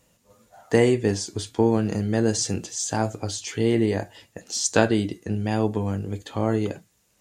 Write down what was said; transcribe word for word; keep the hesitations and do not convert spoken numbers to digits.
Davis was born in Millicent, South Australia and studied in Melbourne, Victoria.